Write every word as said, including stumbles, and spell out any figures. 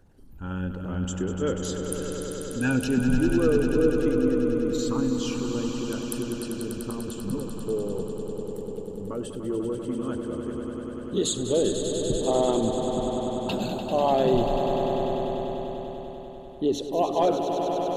And I'm Stuart Burks. Now, Jim, you were working in science-related activities in Palmerston North for most of your working life, right? Yes, indeed. Um, I... Yes, I... I